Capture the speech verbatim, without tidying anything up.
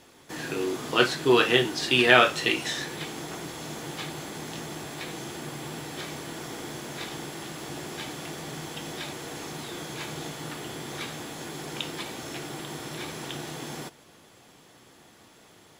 So let's go ahead and see how it tastes.